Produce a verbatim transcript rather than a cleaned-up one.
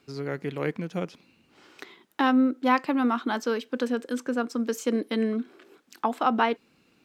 sogar geleugnet hat? Ähm, ja, können wir machen. Also ich würde das jetzt insgesamt so ein bisschen in aufarbeiten.